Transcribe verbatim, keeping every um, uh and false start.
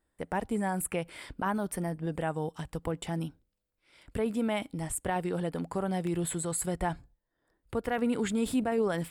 Partizánske, Bánovce nad Bebravou a Topoľčany. Prejdeme na správy ohľadom koronavírusu zo sveta. Potraviny už nechýbajú len v